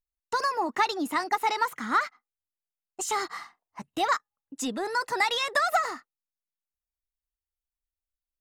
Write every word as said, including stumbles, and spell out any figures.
殿も狩りに参加されますか？しゃ、では自分の隣へどうぞ。